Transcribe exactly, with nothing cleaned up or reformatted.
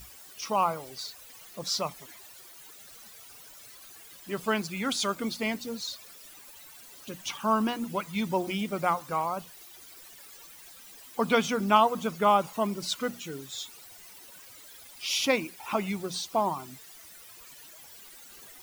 trials of suffering. Dear friends, do your circumstances determine what you believe about God? Or does your knowledge of God from the Scriptures shape how you respond